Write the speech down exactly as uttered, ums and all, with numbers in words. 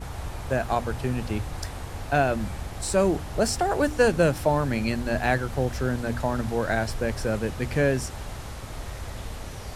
that opportunity. Um, so let's start with the the farming and the agriculture and the carnivore aspects of it, because